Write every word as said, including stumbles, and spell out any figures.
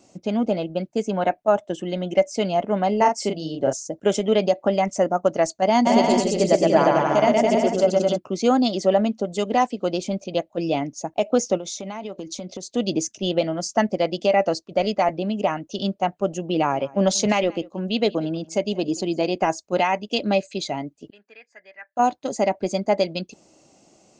contenute nel ventesimo rapporto sulle migrazioni a Roma e Lazio di I D O S, procedure di accoglienza poco trasparenti, carenze di progetti di inclusione, isolamento geografico dei centri di accoglienza. È questo lo scenario che il centro studi descrive nonostante la dichiarata ospitalità dei migranti in tempo giubilare, uno scenario che convive con iniziative di solidarietà sporadiche ma efficienti. L'interezza del rapporto sarà presentata il venti